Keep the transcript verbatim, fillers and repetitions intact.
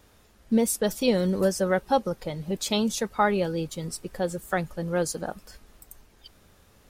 Miss Bethune was a Republican who changed her party allegiance because of Franklin Roosevelt.